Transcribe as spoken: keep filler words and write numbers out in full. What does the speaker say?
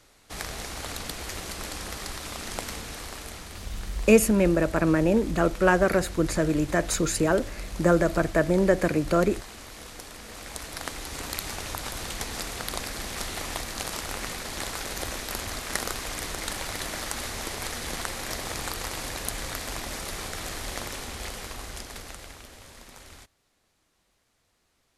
És membre permanent del Pla de Responsabilitat Social del Departament de Territori